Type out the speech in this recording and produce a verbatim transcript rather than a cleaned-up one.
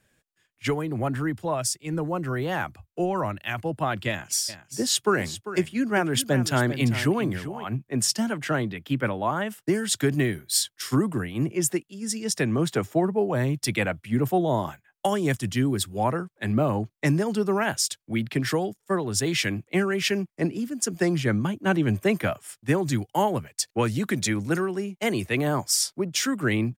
Join Wondery Plus in the Wondery app or on Apple Podcasts. Yes. This, spring, this spring, if you'd rather, if you'd spend, rather time spend time enjoying your lawn instead of trying to keep it alive, there's good news. TruGreen is the easiest and most affordable way to get a beautiful lawn. All you have to do is water and mow, and they'll do the rest. Weed control, fertilization, aeration, and even some things you might not even think of. They'll do all of it, while you can do literally anything else. With TruGreen,